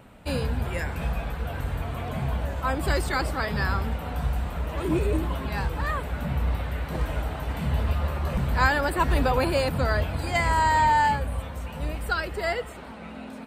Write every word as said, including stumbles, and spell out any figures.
Yeah. I'm so stressed right now. Yeah. I don't know what's happening, but we're here for it. Yes! Are you excited?